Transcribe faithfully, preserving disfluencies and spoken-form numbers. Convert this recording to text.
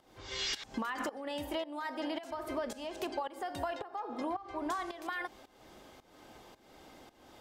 मार्च उन्नीस रे नुआ दिल्ली रे बसिबो जीएसटी परिषद बैठक गृह पुनः निर्माण